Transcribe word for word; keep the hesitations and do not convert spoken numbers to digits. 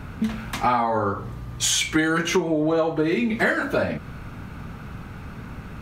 our spiritual well-being, everything.